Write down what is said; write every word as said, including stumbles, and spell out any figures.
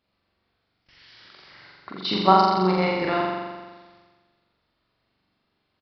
включи басту моя игра